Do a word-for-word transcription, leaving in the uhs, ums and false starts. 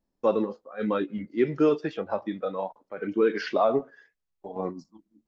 war dann auf einmal ihm ebenbürtig und hat ihn dann auch bei dem Duell geschlagen. Und